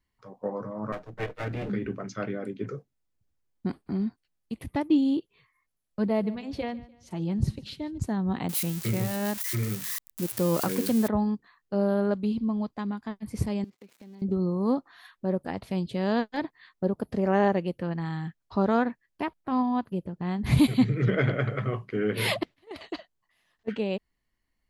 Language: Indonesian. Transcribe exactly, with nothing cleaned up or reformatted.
atau horor atau kayak tadi kehidupan sehari-hari gitu? Mm-mm. Itu tadi udah di-mention science fiction sama adventure hmm. gitu. Aku cenderung uh, lebih mengutamakan si science fiction dulu, baru ke adventure, baru ke thriller gitu. Nah, horor tetot gitu kan. Oke. Oke.